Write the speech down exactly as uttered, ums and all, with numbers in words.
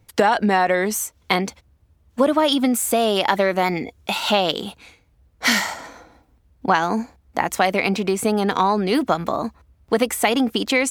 That matters. And what do I even say other than, hey? Well, that's why they're introducing an all-new Bumble, with exciting features